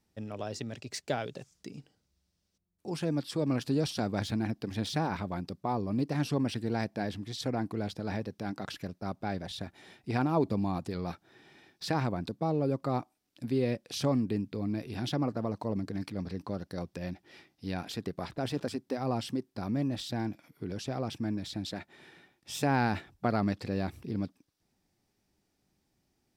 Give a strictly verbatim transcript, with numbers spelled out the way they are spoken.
lennolla esimerkiksi käytettiin. Useimmat suomalaiset on jossain vaiheessa nähnyt tämmöisen säähavaintopallon. Niitähän Suomessakin lähetään, esimerkiksi Sodankylästä lähetetään kaksi kertaa päivässä ihan automaatilla. Säähavaintopallo, joka vie sondin tuonne ihan samalla tavalla kolmenkymmenen kilometrin korkeuteen ja se tipahtaa sieltä sitten alas mittaa mennessään, ylös ja alas mennessänsä sääparametreja ilma